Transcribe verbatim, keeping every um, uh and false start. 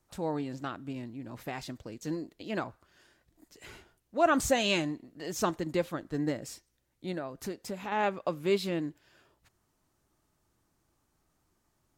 Torians not being, you know, fashion plates. And, you know, what I'm saying is something different than this. You know, to, to have a vision